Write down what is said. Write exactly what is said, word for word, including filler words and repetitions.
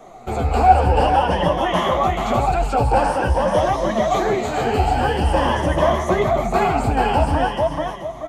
Incredible!